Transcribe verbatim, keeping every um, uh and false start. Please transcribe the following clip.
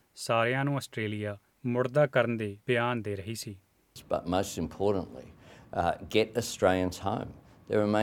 ਸਾਰਿਆਂ ਨੂੰ ਆਸਟ੍ਰੇਲੀਆ ਮੁੜਦਾ ਕਰਨ ਦੇ ਬਿਆਨ ਦੇ ਰਹੀ ਸੀ। But most importantly, uh, get Australians home. There remains